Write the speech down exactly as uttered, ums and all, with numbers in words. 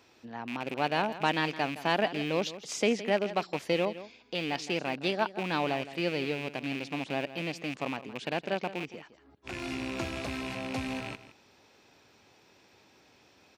En la madrugada van a alcanzar los seis grados bajo cero en la sierra. Llega una ola de frío, de ello también les vamos a hablar en este informativo. Será tras la publicidad.